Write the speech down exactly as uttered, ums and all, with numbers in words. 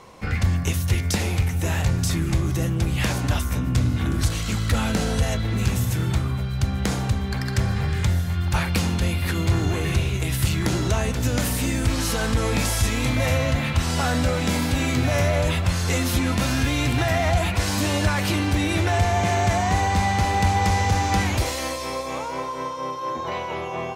If they take that too, then we have nothing to lose. You gotta let me through. I can make a way if you light the fuse. I know you see me, I know you need me. If you believe me, then I can be me.